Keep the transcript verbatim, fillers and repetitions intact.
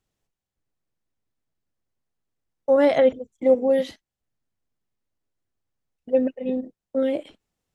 Ouais, avec le stylo rouge, le marine. Ouais.